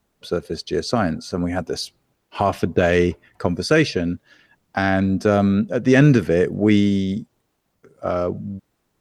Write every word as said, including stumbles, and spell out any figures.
subsurface geoscience. And we had this half a day conversation. And um, at the end of it, we uh,